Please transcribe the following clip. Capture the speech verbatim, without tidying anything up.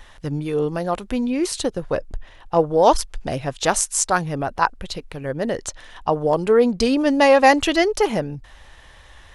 The mule may not have been used to the whip. A wasp may have just stung him at that particular minute. A wandering demon may have entered into him.